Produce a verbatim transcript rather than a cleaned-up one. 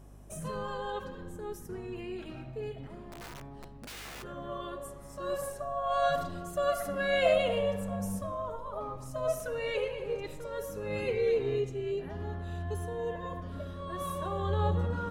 Soft, so sweet the air, notes so soft, so sweet, so soft, so sweet, so sweet the air, the soul of, the soul of love.